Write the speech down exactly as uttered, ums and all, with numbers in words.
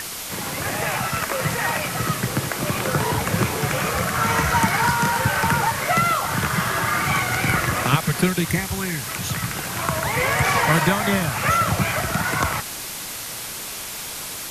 Opportunity Cavaliers. Ordonez.